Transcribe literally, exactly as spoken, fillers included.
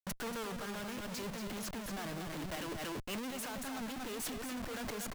రూపంలోనే జీతం తీసుకుంటున్నారని తెలిపారు. ఎనిమిది శాతం మంది పే స్లిప్లను కూడా తీసుకు